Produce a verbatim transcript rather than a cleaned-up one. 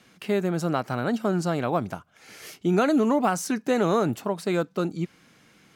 이렇게 되면서 나타나는 현상이라고 합니다. 인간의 눈으로 봤을 때는 초록색이었던 이